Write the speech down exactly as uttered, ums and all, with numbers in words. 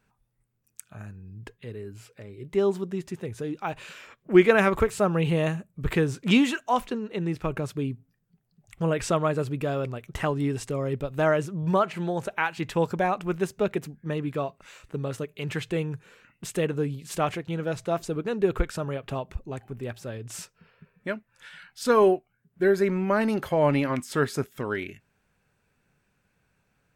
And it is a it deals with these two things. So I we're gonna have a quick summary here, because usually often in these podcasts we will like summarize as we go and like tell you the story, but there is much more to actually talk about with this book. It's maybe got the most like interesting state of the Star Trek universe stuff. So we're gonna do a quick summary up top, like with the episodes. Yeah. So there's a mining colony on Sursa three.